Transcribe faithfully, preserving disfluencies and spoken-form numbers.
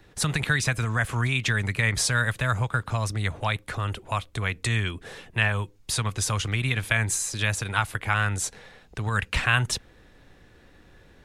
Something Curry said to the referee during the game: "Sir, if their hooker calls me a white cunt, what do I do?" Now, some of the social media defence suggested in Afrikaans the word can't